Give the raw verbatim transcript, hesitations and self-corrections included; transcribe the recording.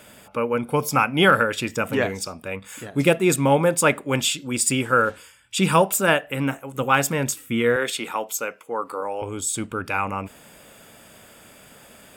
But when Quoth's not near her, she's definitely yes. doing something. Yes. We get these moments like when she, we see her, she helps that in the wise man's fear, she helps that poor girl who's super down on